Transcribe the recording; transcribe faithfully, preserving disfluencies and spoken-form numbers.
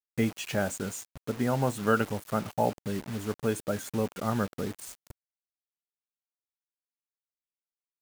H chassis, but the almost vertical front hull plate was replaced by sloped armor plates.